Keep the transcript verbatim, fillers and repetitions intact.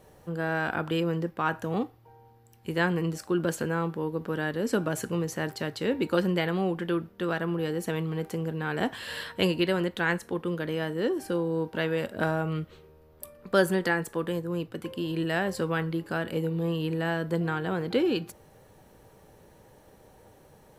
அங்கே அப்படியே வந்து பார்த்தோம். இதான் இந்த ஸ்கூல் பஸ்ஸில் தான் போக போகிறாரு. ஸோ பஸ்ஸுக்கும் விசாரிச்சாச்சு. பிகாஸ் இந்த இடமும் விட்டுட்டு விட்டு வர முடியாது செவன் மினிட்ஸுங்கிறனால. எங்ககிட்ட வந்து டிரான்ஸ்போர்ட்டும் கிடையாது. ஸோ ப்ரைவேட் பர்சனல் டிரான்ஸ்போர்ட்டும் எதுவும் இப்போதைக்கு இல்லை. ஸோ வண்டி கார் எதுவுமே இல்லாததுனால வந்துட்டு இட்ஸ்